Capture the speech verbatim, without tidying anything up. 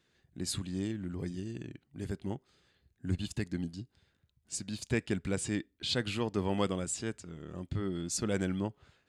Les souliers, le loyer, les vêtements, le beefsteak de midi. Ce beefsteak qu'elle plaçait chaque jour devant moi dans l'assiette, euh, un peu solennellement,